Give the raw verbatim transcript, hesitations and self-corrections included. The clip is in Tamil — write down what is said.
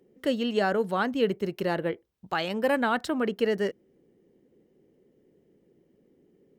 இருக்கையில் யாரோ வாந்தி எடுத்திருக்கிறார்கள். பயங்கர நாற்றம் அடிக்கிறது.